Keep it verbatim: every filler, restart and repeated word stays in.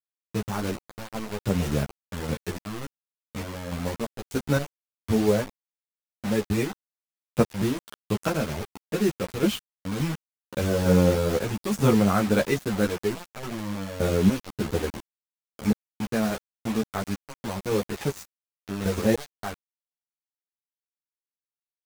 على الإذاعة الوطنية. اليوم موضوع قصتنا هو مجال تطبيق القرارات اللي تخرج من آه اللي تصدر من عند رئيس البلدية أو آه مجلس البلدية. أنت عزيزي معتوى في الحس الصغير